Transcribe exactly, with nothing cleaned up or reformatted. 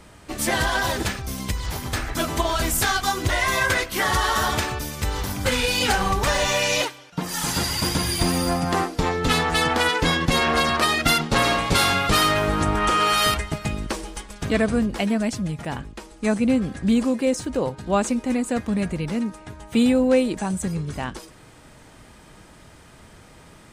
The Voice of America, V O A. 여러분 안녕하십니까? 여기는 미국의 수도 워싱턴에서 보내드리는 브이오에이 방송입니다.